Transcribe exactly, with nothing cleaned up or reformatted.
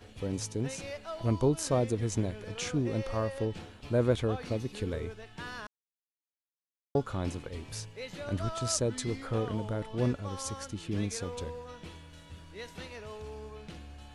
for instance, and on both sides of his neck a true and powerful levator claviculae, all kinds of apes, and which is said to occur in about one out of sixty human subjects.